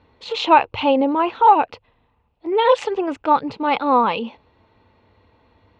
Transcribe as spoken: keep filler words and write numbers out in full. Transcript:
It's a sharp pain in my heart, and now something has got into my eye.